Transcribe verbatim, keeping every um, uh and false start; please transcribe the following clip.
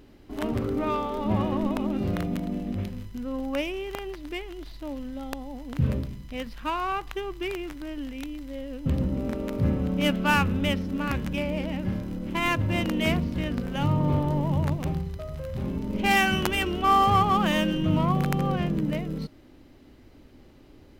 across. The waiting's been so long, it's hard to be believing. If I miss my guess, happiness is lost. Tell me more and more and then